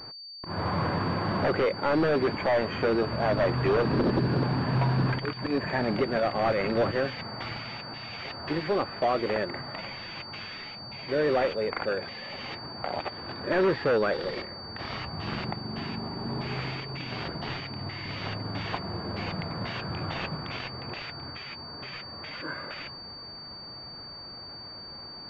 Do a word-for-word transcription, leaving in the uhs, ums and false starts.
Okay, I'm going to just try and show this as I do it. This thing is kind of getting at an odd angle here. You just want to fog it in. Very lightly at first. Ever so lightly.